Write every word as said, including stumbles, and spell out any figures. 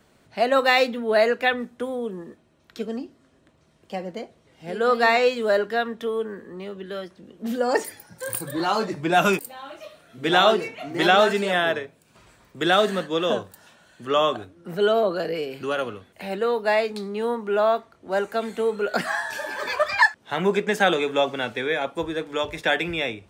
Hello guys welcome to क्यों नहीं क्या कहते हैं hello guys welcome to new blouse blouse blouse blouse blouse blouse नहीं यार ब्लाउज मत बोलो व्लॉग व्लॉग अरे दोबारा बोलो hello guys new blog welcome to blog. हमको कितने साल हो गए ब्लॉग बनाते हुए, आपको अभी तक ब्लॉग की स्टार्टिंग नहीं आई।